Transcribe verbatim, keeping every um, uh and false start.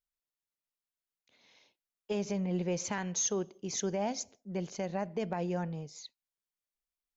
És en el vessant sud i sud-est del Serrat de Baiones.